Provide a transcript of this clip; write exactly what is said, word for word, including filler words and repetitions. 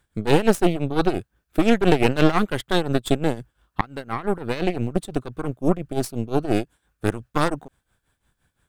வேலை செய்யும் போது ஃபீல்டுல என்னெல்லாம் கஷ்டம் இருந்துச்சுன்னு அந்த நாளோட வேலையை முடிச்சதுக்கு அப்புறம் கூடி பேசும்போது வெறுப்பா இருக்கும்.